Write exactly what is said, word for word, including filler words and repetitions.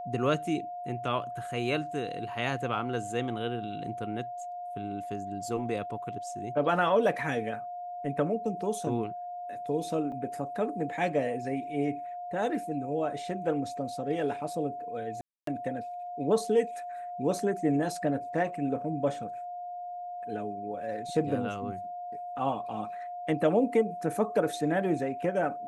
دلوقتي انت تخيلت الحياة هتبقى عاملة ازاي من غير الانترنت في ال... في الزومبي ابوكاليبس دي؟ طب انا اقول لك حاجه. انت ممكن توصل قول. توصل بتفكرني بحاجه زي ايه؟ تعرف اللي هو الشده المستنصريه اللي حصلت زمان، كانت وصلت وصلت للناس كانت تاكل لحوم بشر. لو آه، شده يا المستنصريه. لهوي. اه اه انت ممكن تفكر في سيناريو زي كده.